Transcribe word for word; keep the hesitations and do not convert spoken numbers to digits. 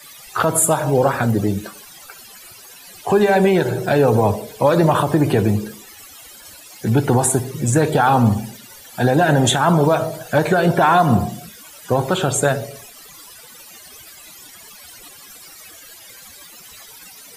خد صاحبه وراح عند بنته. خد يا امير. ايوه يا بابا. اقعدي مع خطيبك يا بنت. البنت بصت، ازيك يا عمو؟ قال لا انا مش عمو بقى. قالت له انت عمو. تلتاشر سنة.